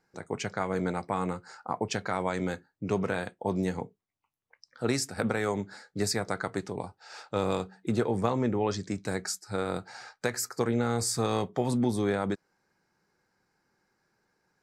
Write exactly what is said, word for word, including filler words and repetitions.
tak očakávajme na Pána a očakávajme dobré od Neho. List Hebrejom, desiata kapitola. E, ide o veľmi dôležitý text. E, text, ktorý nás povzbudzuje, aby